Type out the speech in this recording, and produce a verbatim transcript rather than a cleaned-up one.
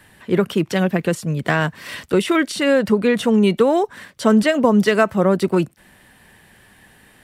이렇게 입장을 밝혔습니다. 또 숄츠 독일 총리도 전쟁 범죄가 벌어지고 있다.